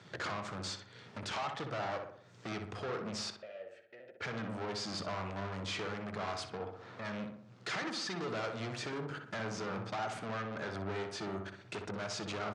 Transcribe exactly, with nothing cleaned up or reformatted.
the conference and talked about the importance of independent voices online sharing the gospel, and kind of singled out YouTube as a platform, as a way to get the message out